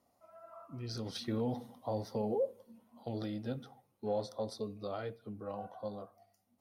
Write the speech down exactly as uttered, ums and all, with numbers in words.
Diesel fuel, although unleaded, was also dyed a brown color.